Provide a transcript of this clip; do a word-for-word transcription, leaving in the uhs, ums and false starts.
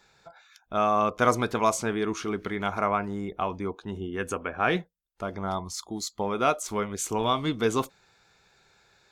Uh, teraz sme ťa vlastne vyrušili pri nahrávaní audioknihy Jedz a behaj, tak nám skús povedať svojimi slovami bez of...